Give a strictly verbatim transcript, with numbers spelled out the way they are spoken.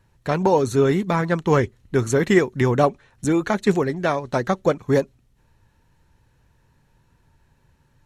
Cán bộ dưới ba mươi lăm tuổi được giới thiệu điều động giữ các chức vụ lãnh đạo tại các quận huyện.